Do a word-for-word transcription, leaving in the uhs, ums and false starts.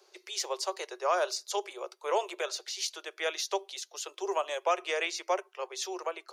piisavalt sagedad ja ajaliselt sobivad. Kui rongi peal saaks istuda pealistokis, kus on turvaline pargi ja reisiparkla või suur valik